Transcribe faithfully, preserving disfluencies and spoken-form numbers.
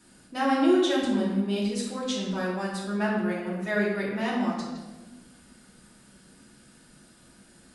Now I knew a gentleman who made his fortune by once remembering what a very great man wanted.